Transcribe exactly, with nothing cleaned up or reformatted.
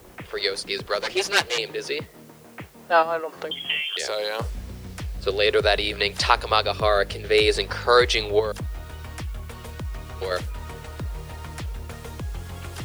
for Yosuke's brother. He's not named, is he? No, I don't think yeah. so, yeah. So later that evening, Takamagahara conveys encouraging word.